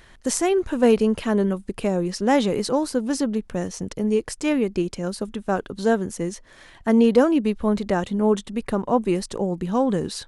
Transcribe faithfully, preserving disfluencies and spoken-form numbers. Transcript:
The same pervading canon of vicarious leisure is also visibly present in the exterior details of devout observances, and need only be pointed out in order to become obvious to all beholders.